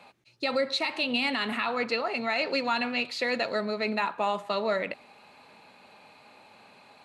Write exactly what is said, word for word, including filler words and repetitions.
Yeah, we're checking in on how we're doing, right? We want to make sure that we're moving that ball forward.